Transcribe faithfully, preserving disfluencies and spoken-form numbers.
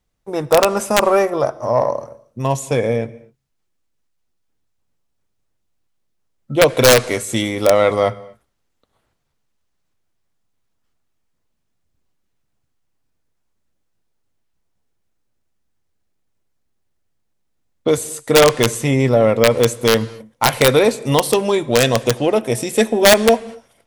Inventaron esa regla. Oh, no sé. Yo creo que sí, la verdad. Pues creo que sí, la verdad. Este, ajedrez no soy muy bueno, te juro que sí sé jugarlo,